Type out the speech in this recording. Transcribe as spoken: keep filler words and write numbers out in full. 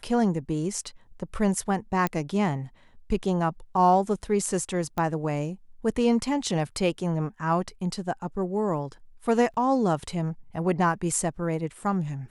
killing the beast, the prince went back again, picking up all the three sisters by the way, with the intention of taking them out into the upper world, for they all loved him and would not be separated from him.